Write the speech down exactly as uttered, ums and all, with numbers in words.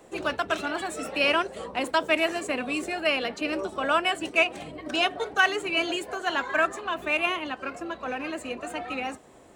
cincuenta personas asistieron a esta feria de servicios de La China en tu colonia, así que bien puntuales y bien listos de la próxima feria, en la próxima colonia y las siguientes actividades.